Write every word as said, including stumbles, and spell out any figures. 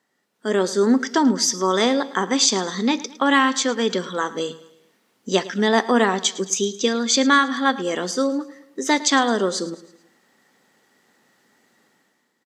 Rozum k tomu svolil a vešel hned Oráčovi do hlavy. Jakmile Oráč ucítil, že má v hlavě rozum, začal rozum.